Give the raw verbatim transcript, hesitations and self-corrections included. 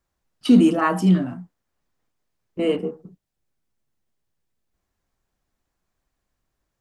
距离拉近了。对对